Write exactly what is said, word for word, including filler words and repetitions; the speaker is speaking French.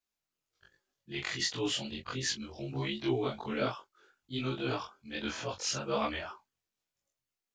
Les cristaux sont des prismes rhomboïdaux incolores, inodores, mais de forte saveur amère.